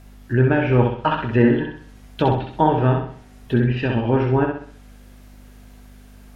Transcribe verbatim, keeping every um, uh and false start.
Le major Argdell tente en vain de lui faire rejoindre